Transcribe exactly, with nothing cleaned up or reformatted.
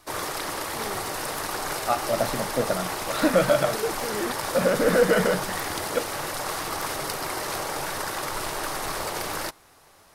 あ、私も効果なんですけど